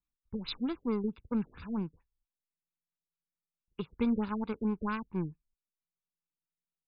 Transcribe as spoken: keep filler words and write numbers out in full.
Der Schlüssel liegt im Schrank. Ich bin gerade im Garten.